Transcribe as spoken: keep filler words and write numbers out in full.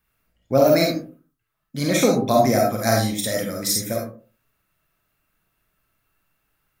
Well, I mean, the initial bumpy output, as you stated, obviously felt